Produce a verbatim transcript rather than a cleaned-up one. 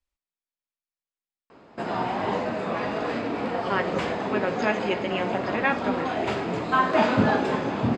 Vale. Bueno, sabes que yo tenía otra carrera, pero me fui.